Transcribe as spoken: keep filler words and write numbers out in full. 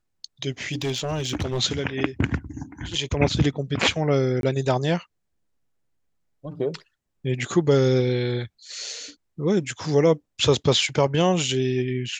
depuis deux ans et j'ai commencé là les j'ai commencé les compétitions là, l'année dernière. Ok. Et du coup, bah ouais, du coup voilà, ça se passe super bien. J'ai